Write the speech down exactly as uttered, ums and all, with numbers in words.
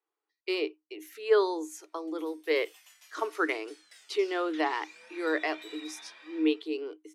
it it feels a little bit comforting to know that you're at least making